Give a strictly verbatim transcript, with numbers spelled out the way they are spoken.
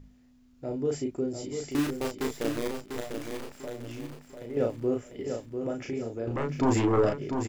Number sequence is T four two seven five G. Date of birth is one three November two zero one eight.